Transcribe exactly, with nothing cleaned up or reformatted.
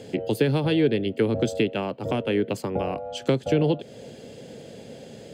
個性派俳優で人気を博していた高畑優太さんが宿泊中のホテル